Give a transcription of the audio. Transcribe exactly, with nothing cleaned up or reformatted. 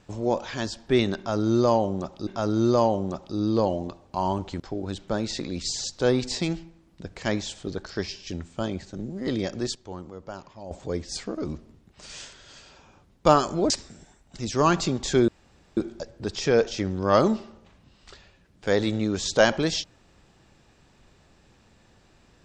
what has been a long, a long, long argument. Paul is basically stating the case for the Christian faith, and really at this point we're about halfway through. But what he's writing to the church in Rome, fairly new established,